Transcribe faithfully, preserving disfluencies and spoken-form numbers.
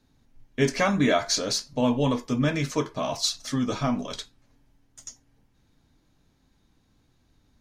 It can be accessed by one of the many footpaths through the hamlet.